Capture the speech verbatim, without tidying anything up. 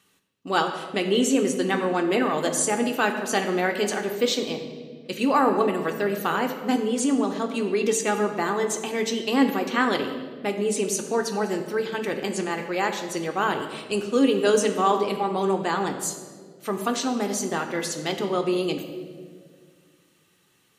Well, magnesium is the number one mineral that seventy-five percent of Americans are deficient in. If you are a woman over thirty-five, magnesium will help you rediscover balance, energy, and vitality. Magnesium supports more than three hundred enzymatic reactions in your body, including those involved in hormonal balance. From functional medicine doctors to mental well-being and